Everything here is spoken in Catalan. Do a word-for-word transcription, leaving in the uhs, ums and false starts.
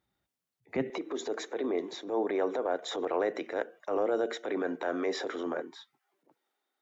Aquest tipus d'experiments va obrir el debat sobre l'ètica a l'hora d'experimentar amb éssers humans.